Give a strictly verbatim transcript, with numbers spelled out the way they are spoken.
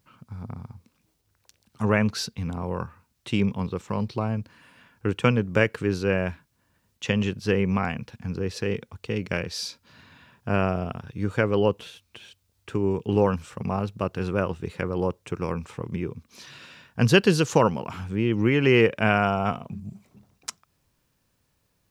uh, ranks in our team on the front line return it back with a changed their mind, and they say, okay, guys, uh, you have a lot t- to learn from us, but as well we have a lot to learn from you. And that is the formula. We really uh,